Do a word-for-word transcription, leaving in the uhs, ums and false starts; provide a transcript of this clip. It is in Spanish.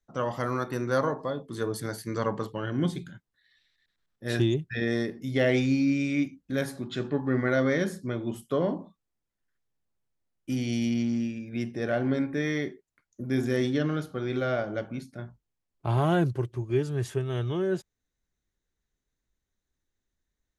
trabajar en una tienda de ropa y pues ya ves en las tiendas de ropa ponen música. Sí. Este, y ahí la escuché por primera vez, me gustó y literalmente desde ahí ya no les perdí la, la pista. Ah, en portugués me suena, ¿no es